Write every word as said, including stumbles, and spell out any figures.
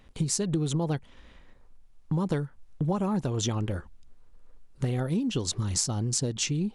He said to his mother, "Mother, what are those yonder?" "They are angels, my son," said she.